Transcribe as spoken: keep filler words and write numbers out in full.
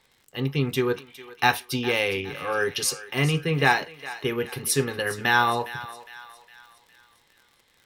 anything to do with F D A or just anything that they would consume in their mouth.